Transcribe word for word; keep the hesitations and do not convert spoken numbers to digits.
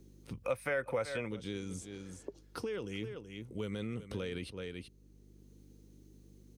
a fair question, which is clearly women played a played a